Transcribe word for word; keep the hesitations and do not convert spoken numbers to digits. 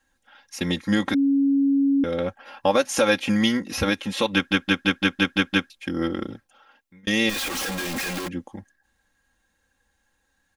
C'est limite mieux que. euh, En fait, ça va être une mini, ça va être une sorte de de de de de de de, de- si tu veux, mais sur le thème de Nintendo du coup.